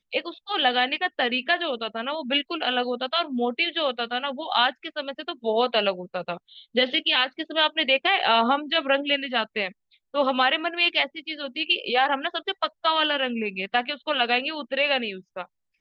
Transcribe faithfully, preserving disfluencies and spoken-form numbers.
एक उसको लगाने का तरीका जो होता था ना वो बिल्कुल अलग होता था, और मोटिव जो होता था ना वो आज के समय से तो बहुत अलग होता था। जैसे कि आज के समय आपने देखा है, अ, हम जब रंग लेने जाते हैं तो हमारे मन में एक ऐसी चीज होती है कि यार हम ना सबसे पक्का वाला रंग लेंगे, ताकि उसको लगाएंगे वो उतरेगा नहीं उसका।